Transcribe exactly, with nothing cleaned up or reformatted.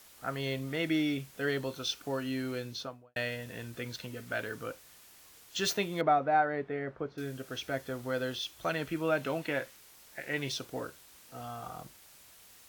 I mean, maybe they're able to support you in some way and, and things can get better, but just thinking about that right there puts it into perspective where there's plenty of people that don't get any support. Um,